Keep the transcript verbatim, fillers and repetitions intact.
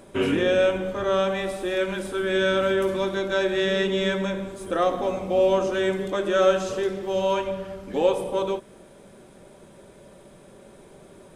Всем в храме всем и с верою, благоговением и страхом Божиим, входящих вонь Господу